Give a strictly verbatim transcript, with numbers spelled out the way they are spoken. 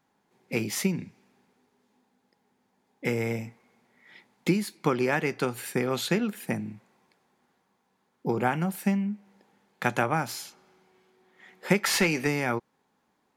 a sin. E tis poliareto theoselthen, uranothen katabas, hexeidea